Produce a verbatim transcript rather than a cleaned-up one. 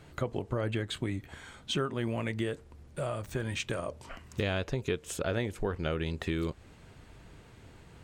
a couple of projects we certainly want to get uh, finished up. Yeah, I think it's I think it's worth noting too.